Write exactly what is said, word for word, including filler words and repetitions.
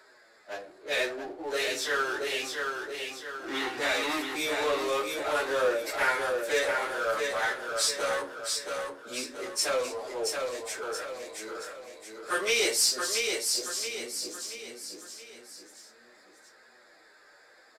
and laser, laser, laser, that you were looking under a counterfeit, under a microscope, you can tell, you tell the truth. For me, it's, for me, it's, for me, it's, for me, it's,